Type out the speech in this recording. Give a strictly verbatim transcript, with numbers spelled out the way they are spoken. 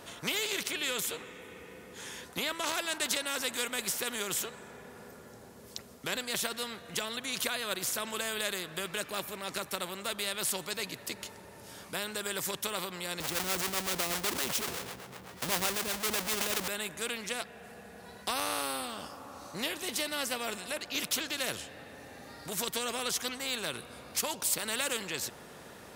Niye irkiliyorsun? Niye mahallende cenaze görmek istemiyorsun? Benim yaşadığım canlı bir hikaye var. İstanbul Evleri, Böbrek Vakfı'nın arka tarafında bir eve sohbete gittik. Benim de böyle fotoğrafım, yani cenaze imamına da andırma için. Mahalleden böyle birileri beni görünce, aa, nerede cenaze var dediler, irkildiler. Bu fotoğrafa alışkın değiller. Çok seneler öncesi.